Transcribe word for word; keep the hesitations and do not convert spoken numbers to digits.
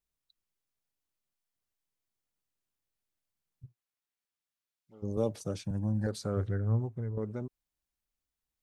بالظبط عشان يكون جاب سبب، لكن هو ممكن يبقى قدام.